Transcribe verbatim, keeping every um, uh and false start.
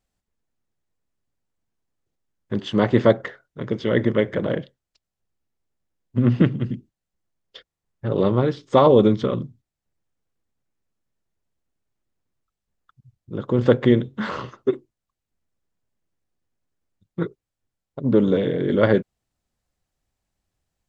ما كنتش معاكي فك ما كنتش معاكي فك انا عارف. يلا معلش، تعوض ان شاء الله. نكون فكينا. الحمد لله الواحد.